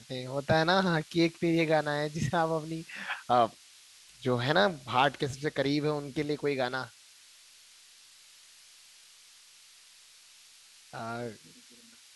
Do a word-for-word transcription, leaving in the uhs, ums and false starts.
नहीं होता है ना, हाँ, कि एक फिर ये गाना है जिसे आप अपनी अ, जो है ना हार्ट के सबसे करीब है उनके लिए कोई गाना। अ,